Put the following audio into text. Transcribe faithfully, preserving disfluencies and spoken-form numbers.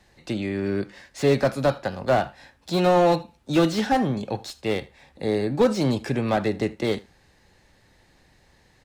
っていう生活だったのが、昨日よじはんに起きて、えー、ごじに車で出て、